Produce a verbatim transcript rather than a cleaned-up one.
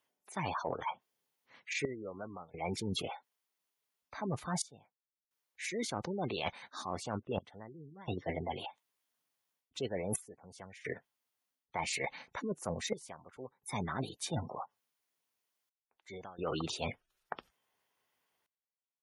再后来，室友们猛然惊觉，他们发现石晓东的脸好像变成了另外一个人的脸。这个人似曾相识，但是他们总是想不出在哪里见过。直到有一天，